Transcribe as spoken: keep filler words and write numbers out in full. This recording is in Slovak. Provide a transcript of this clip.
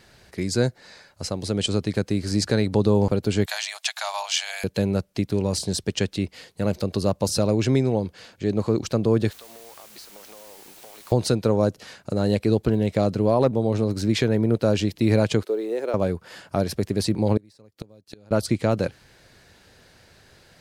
kríze. A samozrejme, čo sa týka tých získaných bodov, pretože každý očakával, že ten titul vlastne spečatí nielen v tomto zápase, ale už v minulom, že jednoducho už tam dojde k tomu, aby sa možno mohli koncentrovať na nejaké doplnenie kádru, alebo možno k zvýšenej minutáži tých hráčov, ktorí nehrávajú, a respektíve si mohli vyselektovať hráčsky káder.